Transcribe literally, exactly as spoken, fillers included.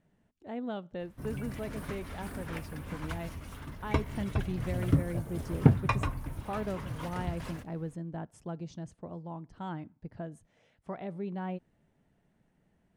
I love this. This is like a big affirmation for me. I, I tend to be very, very rigid, which is part of why I think I was in that sluggishness for a long time, because for every night